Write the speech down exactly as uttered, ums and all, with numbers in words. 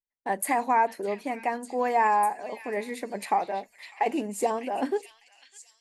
呃，菜花、土豆片干锅呀，呃，或者是什么炒的，还挺香的。